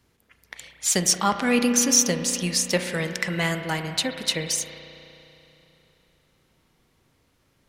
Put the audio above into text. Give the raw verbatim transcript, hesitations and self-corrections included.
Since operating systems use different command line interpreters,